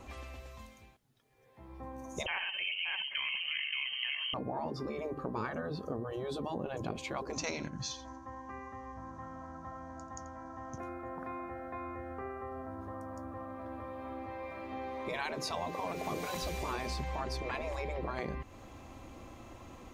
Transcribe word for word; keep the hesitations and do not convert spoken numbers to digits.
The world's leading providers of reusable and industrial containers. United Silicone Equipment and Supply supports many leading brands.